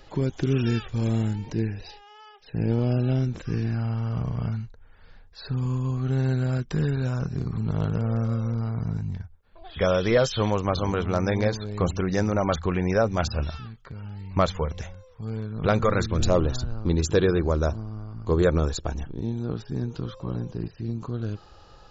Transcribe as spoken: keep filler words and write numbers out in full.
Cuatro elefantes se balanceaban sobre la tela de una araña. Cada día somos más hombres blandengues construyendo una masculinidad más sana, más fuerte. Blancos responsables, Ministerio de Igualdad, Gobierno de España. mil doscientos cuarenta y cinco le